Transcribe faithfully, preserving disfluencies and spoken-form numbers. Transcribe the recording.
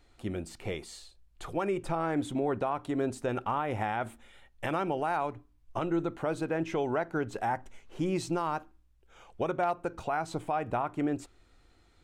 Documents case. twenty times more documents than I have, and I'm allowed under the Presidential Records Act. He's not. What about the classified documents